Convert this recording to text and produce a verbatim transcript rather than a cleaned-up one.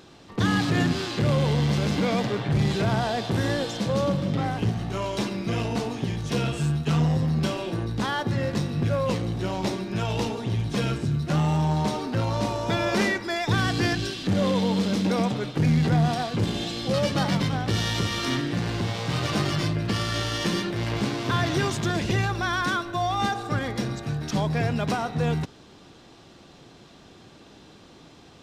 I didn't know that love would be like this. Oh, my. You don't know, you just don't know. I didn't know. You don't know, you just don't know. Believe me, I didn't know that love would be like this. Oh, my, my. I used to hear my boyfriends talking about their